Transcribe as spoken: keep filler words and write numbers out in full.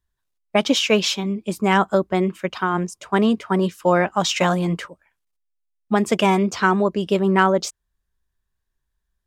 Registration is now open for Tom's twenty twenty-four Australian tour. Once again, Tom will be giving knowledge